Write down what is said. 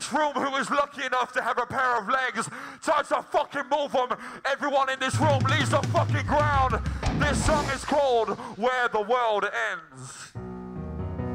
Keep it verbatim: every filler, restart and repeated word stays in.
Room who was lucky enough to have a pair of legs starts to fucking move them. Everyone in this room leaves the fucking ground. This song is called Where the World Ends.